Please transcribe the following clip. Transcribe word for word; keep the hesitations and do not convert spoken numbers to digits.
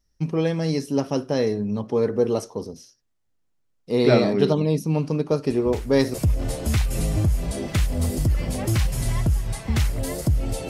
un problema y es la falta de no poder ver las cosas. Claro, Eh, yo también obvio. he visto un montón de cosas que yo digo, ves,